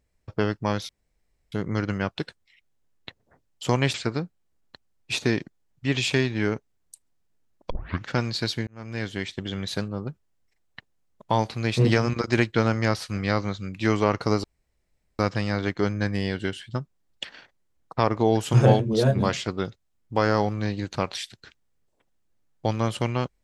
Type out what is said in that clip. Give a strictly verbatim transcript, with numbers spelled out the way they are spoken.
Bebek mavisi mürdüm yaptık. Sonra işte işte bir şey diyor. Fen Lisesi bilmem ne yazıyor işte bizim lisenin adı. Altında Hı işte hı. yanında direkt dönem yazsın mı yazmasın mı diyoruz, arkada zaten yazacak, önüne niye yazıyoruz filan. Kargo olsun mu olmasın mı Yani başladı. Bayağı onunla ilgili tartıştık. Ondan sonra